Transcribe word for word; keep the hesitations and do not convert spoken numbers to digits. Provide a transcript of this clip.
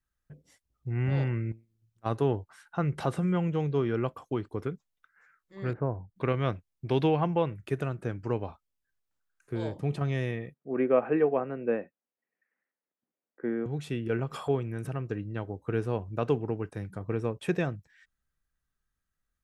어, 음, 나도 한 다섯 명 정도 연락하고 있거든? 응, 그래서 그러면 너도 한번 걔들한테 물어봐. 그 어, 동창회 우리가 하려고 하는데 그 혹시 연락하고 있는 사람들 있냐고. 그래서 나도 물어볼 테니까. 그래서 최대한